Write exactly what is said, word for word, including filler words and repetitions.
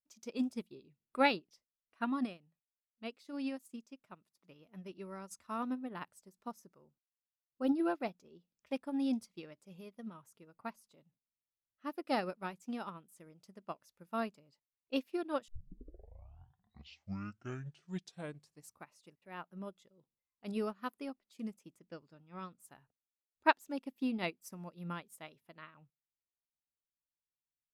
to interview. Great. Come on in. Make sure you are seated comfortably and that you are as calm and relaxed as possible. When you are ready, click on the interviewer to hear them ask you a question. Have a go at writing your answer into the box provided. If you're not sure, we're going to return to this question throughout the module, and you will have the opportunity to build on your answer. Perhaps make a few notes on what you might say for now.